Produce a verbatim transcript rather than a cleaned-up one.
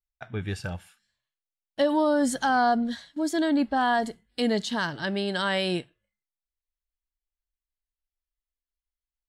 with yourself? It was, um, it wasn't only bad in a chat. I mean, I,